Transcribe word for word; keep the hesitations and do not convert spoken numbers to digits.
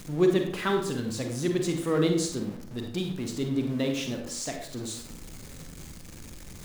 with a countenance exhibited for an instant the deepest indignation at the sexton's